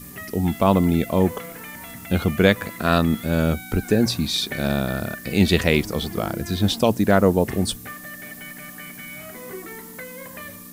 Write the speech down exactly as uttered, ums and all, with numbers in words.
op een bepaalde manier ook een gebrek aan uh, pretenties uh, in zich heeft, als het ware. Het is een stad die daardoor wat ons